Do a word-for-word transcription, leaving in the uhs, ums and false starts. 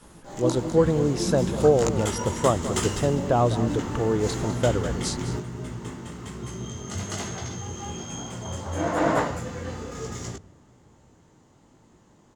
was accordingly sent full against the front of the ten thousand victorious Confederates.